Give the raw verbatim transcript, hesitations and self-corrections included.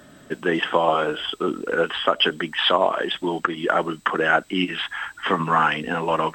these fires of such a big size will be able to put out is from rain and a lot of